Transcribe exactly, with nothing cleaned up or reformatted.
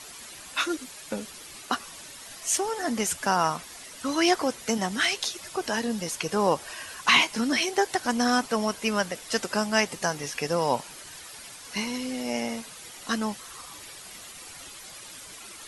うん。あ、そうなんですか。洞爺湖って名前聞いたことあるんですけど、あれ、どの辺だったかなと思って今ちょっと考えてたんですけど、へえ、あの、